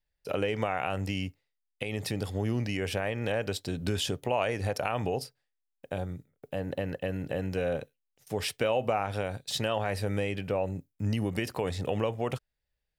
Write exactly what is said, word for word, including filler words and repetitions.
Alleen maar aan die eenentwintig miljoen die er zijn, hè, dus de, de supply, het aanbod, um, en, en, en, en de voorspelbare snelheid waarmee er dan nieuwe bitcoins in omloop worden.